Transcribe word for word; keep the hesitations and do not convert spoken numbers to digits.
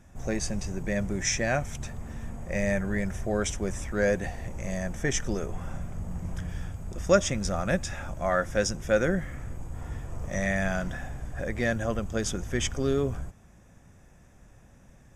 Place into the bamboo shaft and reinforced with thread and fish glue. The fletchings on it are pheasant feather and again held in place with fish glue